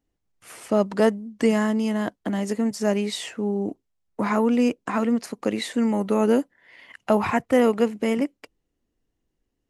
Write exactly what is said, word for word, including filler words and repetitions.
فبجد يعني انا انا عايزاكي ما تزعليش و... وحاولي حاولي ما تفكريش في الموضوع ده، او حتى لو جه في بالك